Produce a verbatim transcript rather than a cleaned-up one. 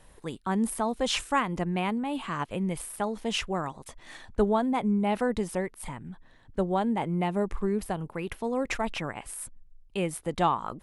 unselfish friend a man may have in this selfish world, the one that never deserts him, the one that never proves ungrateful or treacherous, is the dog.